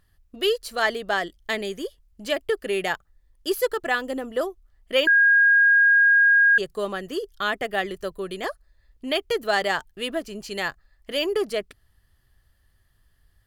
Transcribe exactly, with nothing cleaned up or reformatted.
Beach volleyball అనేది జట్టు క్రీడ, ఇసుక ప్రాంగణంలో రెండు లేదా ఎక్కువ మంది ఆటగాళ్ళుతో కూడిన, నెట్ ద్వారా విభజించిన రెండు జట్ల మధ్య జరిగే క్రీడ.